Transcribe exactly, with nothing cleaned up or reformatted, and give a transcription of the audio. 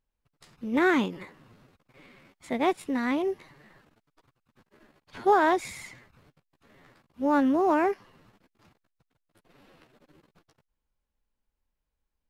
nine. So that's nine plus one more.